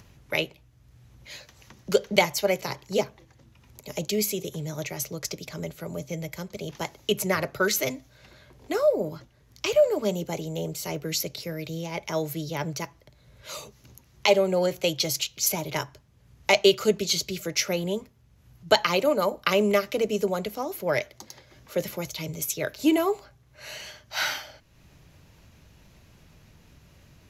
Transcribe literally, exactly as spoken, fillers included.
right? That's what I thought. Yeah. I do see the email address looks to be coming from within the company, but it's not a person. No, I don't know anybody named cybersecurity at L V M. I don't know if they just set it up. It could be just be for training, but I don't know. I'm not going to be the one to fall for it for the fourth time this year, you know?